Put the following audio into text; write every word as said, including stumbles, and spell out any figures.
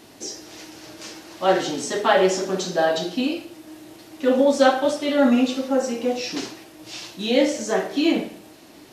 Olha, gente, separei essa quantidade aqui, que eu vou usar posteriormente para fazer ketchup. E esses aqui,